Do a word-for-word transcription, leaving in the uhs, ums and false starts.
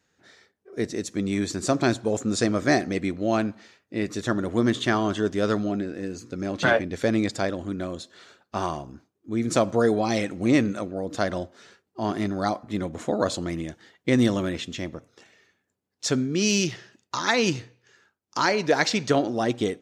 it's it's been used, and sometimes both in the same event. Maybe one is determined a women's challenger, the other one is the male champion right. defending his title. Who knows? Um, we even saw Bray Wyatt win a world title on, in route, you know, before WrestleMania in the Elimination Chamber. To me, I I actually don't like it